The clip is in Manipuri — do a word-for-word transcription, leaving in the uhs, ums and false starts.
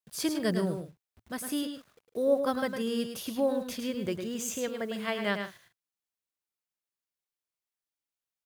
ꯁꯤꯟꯒꯅꯨ꯫ ꯃꯁꯤ ꯑꯣꯛ ꯑꯃꯗꯤ ꯊꯤꯕꯣꯡ ꯊꯤꯔꯤꯟꯗꯒꯤ ꯁꯦꯝꯕꯅꯤ ꯍꯥꯏꯅ